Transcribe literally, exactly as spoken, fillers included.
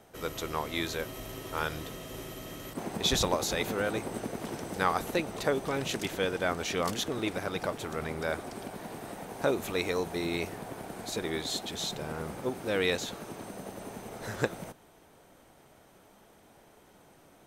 than to not use it, and it's just a lot safer really. Now I think Toadclown should be further down the shore. I'm just going to leave the helicopter running there. Hopefully he'll be... said he was just... Um, oh, there he is.